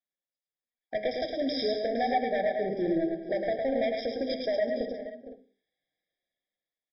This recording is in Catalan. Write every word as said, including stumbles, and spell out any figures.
Aquesta funció té una derivada contínua, la qual permet ser utilitzada en